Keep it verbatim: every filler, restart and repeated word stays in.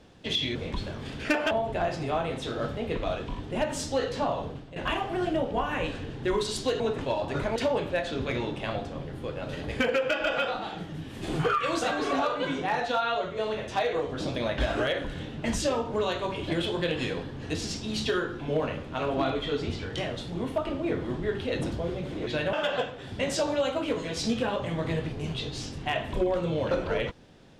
Just shoot games now. All the guys in the audience are, are thinking about it. They had the split toe, and I don't really know why there was a split foot involved. The toe in fact actually looked like a little camel toe on your foot. Now that I think about it. It was, it was to help you be agile or be on like a tightrope or something like that, right? And so we're like, okay, here's what we're gonna do. This is Easter morning. I don't know why we chose Easter. Again, it was, we were fucking weird. We were weird kids. That's why we make videos. I know. And so we're like, okay, we're gonna sneak out and we're gonna be ninjas at four in the morning, right?